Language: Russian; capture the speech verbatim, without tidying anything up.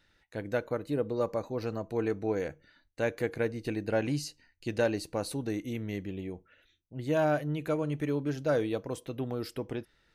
когда квартира была похожа на поле боя, так как родители дрались, кидались посудой и мебелью. Я никого не переубеждаю, я просто думаю, что... Пред...